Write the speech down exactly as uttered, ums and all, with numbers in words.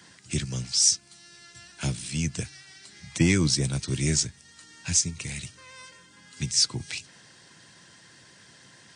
Irmãos, a vida, Deus e a natureza assim querem. Me desculpe.